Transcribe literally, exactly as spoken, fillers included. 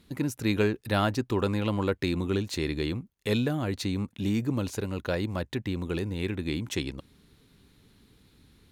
നൂറുകണക്കിന് സ്ത്രീകൾ രാജ്യത്തുടനീളമുള്ള ടീമുകളിൽ ചേരുകയും എല്ലാ ആഴ്ചയും ലീഗ് മത്സരങ്ങൾക്കായി മറ്റ് ടീമുകളെ നേരിടുകയും ചെയ്യുന്നു.